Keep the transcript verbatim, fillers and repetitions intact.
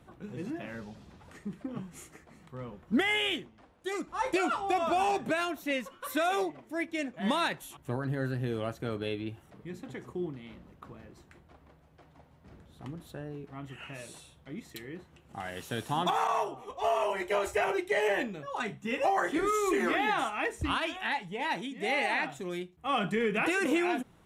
This is, is terrible. Bro. Me! Dude, I dude, the ball bounces so freaking hey. much. Thornton here's a who. Let's go, baby. He has such a cool name, like Quez. Some would say. Rhymes with Kev. Are you serious? All right, so Tom. Oh! Oh, he goes down again! No, I didn't. Are you dude, serious? Yeah, I see. I uh, yeah, he yeah. did actually. Oh, dude, that's dude. He was.